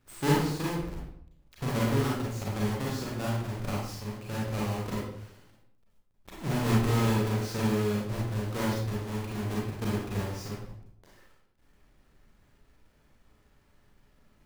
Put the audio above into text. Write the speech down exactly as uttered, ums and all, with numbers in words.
Forse qualcuno che sarebbe forse andato in tasso che ha trovato un errore verso un percorso di un po' più piazza.